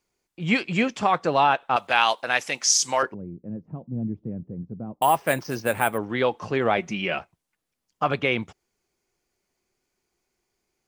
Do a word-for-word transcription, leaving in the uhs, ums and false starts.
You, you've talked a lot about, and I think smartly, and it's helped me understand things about offenses that have a real clear idea of a game